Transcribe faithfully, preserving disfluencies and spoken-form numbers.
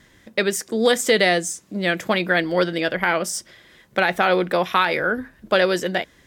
It was listed as, you know, twenty grand more than the other house, but I thought it would go higher. But it was in the